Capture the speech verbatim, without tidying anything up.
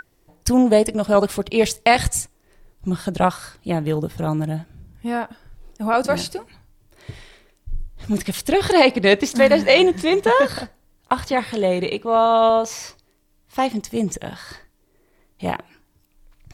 toen weet ik nog wel dat ik voor het eerst echt mijn gedrag ja, wilde veranderen. Ja. En hoe oud was ja. je toen? Moet ik even terugrekenen. Het is twintig eenentwintig. Acht jaar geleden. Ik was vijfentwintig. Ja.